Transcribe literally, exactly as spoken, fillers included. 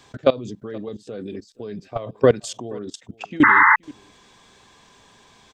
dot com is a great website that explains how a credit score is computed.